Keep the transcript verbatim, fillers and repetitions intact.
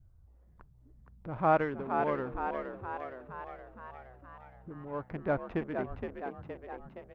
The hotter the water, the more conductivity.